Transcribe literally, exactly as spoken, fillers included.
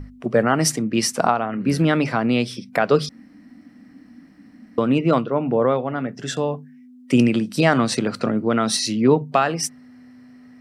που περνάνε στην πίστα. Άρα, αν μπεις μια μηχανή έχει εκατό χιλιάδες, τον ίδιο τρόπο μπορώ εγώ να μετρήσω την ηλικία ενός ηλεκτρονικού ενός σι σι γιου πάλι